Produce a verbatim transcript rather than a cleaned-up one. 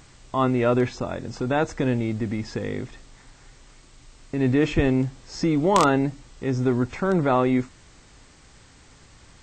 on the other side. And so that's going to need to be saved. In addition, C one is the return value